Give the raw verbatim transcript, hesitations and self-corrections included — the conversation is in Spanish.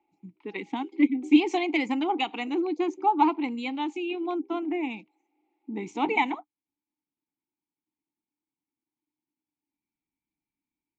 Interesante. Sí, son interesantes porque aprendes muchas cosas, vas aprendiendo así un montón de, de historia, ¿no?